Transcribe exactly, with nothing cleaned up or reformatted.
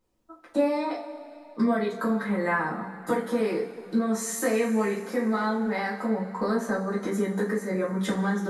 Que morir congelado, porque no sé, morir quemado me da como cosa, porque siento que sería mucho más